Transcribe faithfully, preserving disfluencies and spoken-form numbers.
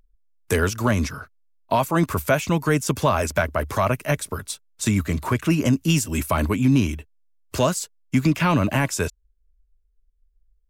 There's Grainger, offering professional-grade supplies backed by product experts so you can quickly and easily find what you need. Plus, you can count on access